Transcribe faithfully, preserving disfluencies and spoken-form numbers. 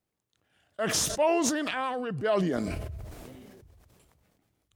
exposing our rebellion.